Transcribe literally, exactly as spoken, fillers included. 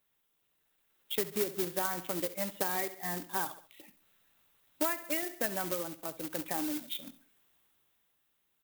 should be a design from the inside and out. What is the number one cause of contamination?